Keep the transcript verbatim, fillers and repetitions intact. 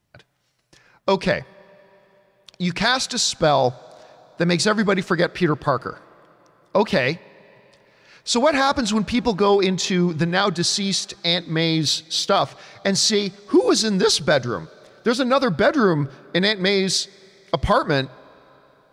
Okay, you cast a spell that makes everybody forget Peter Parker. Okay, so what happens when people go into the now deceased Aunt May's stuff and see, who was in this bedroom? There's another bedroom in Aunt May's apartment